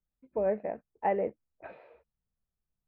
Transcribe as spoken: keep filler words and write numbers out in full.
Je pourrais faire à l'aise.